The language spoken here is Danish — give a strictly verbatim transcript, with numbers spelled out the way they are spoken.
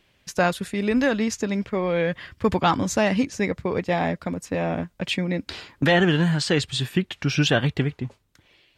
Hvis der er Sofie Linde og ligestilling på, øh, på programmet, så er jeg helt sikker på, at jeg kommer til at, at tune ind. Hvad er det ved den her sag specifikt, du synes er rigtig vigtig?